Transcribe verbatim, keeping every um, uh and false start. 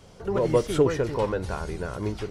about social commentary na. I mean,